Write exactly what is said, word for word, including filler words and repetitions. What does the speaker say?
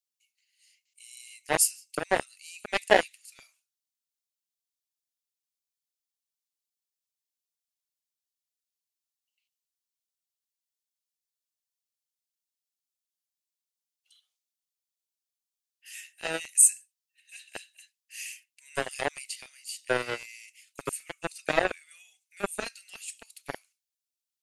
E, nossa, tô amando. E como é que tá aí em Portugal? É, se- não, realmente, realmente. É, quando eu fui pra Portugal, eu, meu avô é do norte de Portugal.